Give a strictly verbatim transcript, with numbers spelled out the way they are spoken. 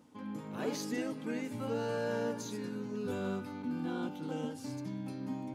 I still prefer to love, not lust.